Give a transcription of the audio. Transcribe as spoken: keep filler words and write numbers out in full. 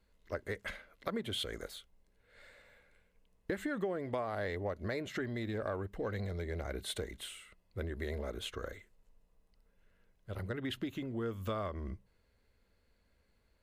Like, let me just say this. If you're going by what mainstream media are reporting in the United States, then you're being led astray. And I'm going to be speaking with um,